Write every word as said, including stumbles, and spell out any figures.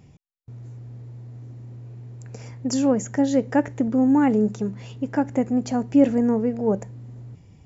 джой скажи как ты был маленьким и как ты отмечал первый новый год